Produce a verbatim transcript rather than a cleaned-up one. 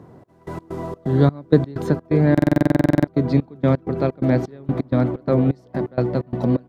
यहाँ पे देख सकते हैं कि जिनको जांच पड़ताल का मैसेज है उनकी जांच पड़ताल उन्नीस अप्रैल तक मुकम्मल